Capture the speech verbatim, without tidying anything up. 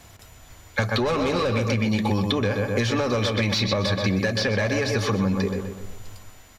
Actualment la vitivinicultura és una de les principals activitats agràries de Formentera.